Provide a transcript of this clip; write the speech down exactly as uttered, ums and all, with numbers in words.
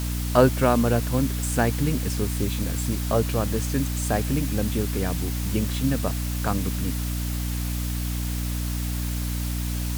Ultra marathon cycling association ꯑꯁꯤ ultra distance cycling ꯂꯝꯖꯦꯜ ꯀꯌꯥꯕꯨ ꯌꯦꯡꯁꯤꯟꯅꯕ ꯀꯥꯡꯂꯨꯞꯅꯤ꯫